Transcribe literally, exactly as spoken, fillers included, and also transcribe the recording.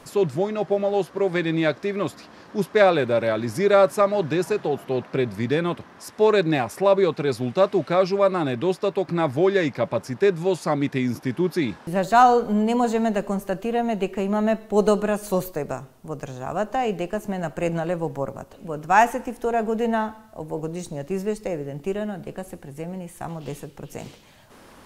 Со двојно помало спроведени активности, успеале да реализираат само десет одсто од предвиденото. Според неа, слабиот резултат укажува на недостаток на волја и капацитет во самите институции. За жал, не можеме да констатираме дека имаме подобра состојба во државата и дека сме напреднале во борбата. Во дваесет и втора година, во годишниот извештај е евидентирано дека се преземени само десет проценти.